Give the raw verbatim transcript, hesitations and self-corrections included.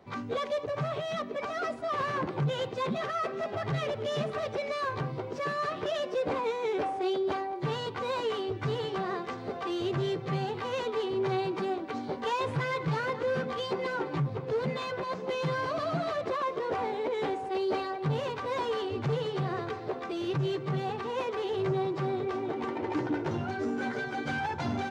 लगे तुम्हें अपना सा, ले चल हाथ पकड़ के सजना, चाहे जिधर सैया ले गए जिया, तेरी पहली नजर कैसा जादू किया, तूने मुझ पे ओ जादूगर, सैया ले गए जिया, तेरी पहली नजर।